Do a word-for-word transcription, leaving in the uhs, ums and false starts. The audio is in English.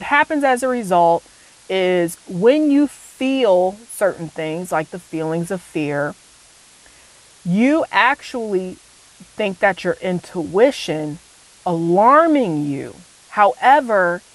happens as a result is when you feel certain things, like the feelings of fear, you actually think that your intuition alarming you. However,